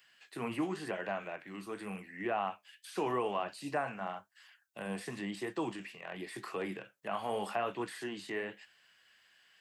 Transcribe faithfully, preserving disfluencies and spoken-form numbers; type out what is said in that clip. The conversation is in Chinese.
这种优质点蛋白，比如说这种鱼啊、瘦肉啊、鸡蛋呐、啊，呃，甚至一些豆制品啊，也是可以的。然后还要多吃一些